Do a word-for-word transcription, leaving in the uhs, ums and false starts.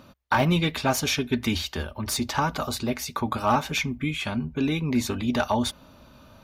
Einige klassische Gedichte und Zitate aus lexikographischen Büchern belegen die solide Ausbildung